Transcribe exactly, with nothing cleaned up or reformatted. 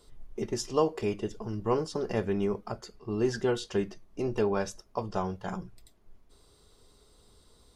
It is located on Bronson Avenue at Lisgar Street in the west of downtown.